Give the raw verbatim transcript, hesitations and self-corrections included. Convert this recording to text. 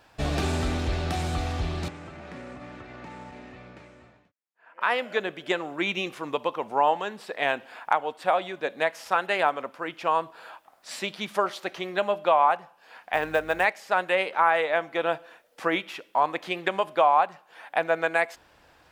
I am going to begin reading from the book of Romans, and I will tell you that next Sunday I'm going to preach on Seek Ye First the Kingdom of God, and then the next Sunday I am going to preach on the Kingdom of God, and then the next